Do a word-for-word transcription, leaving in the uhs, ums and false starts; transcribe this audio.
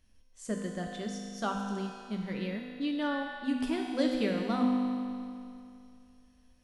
said the Duchess softly in her ear. "You know, you can't live here alone."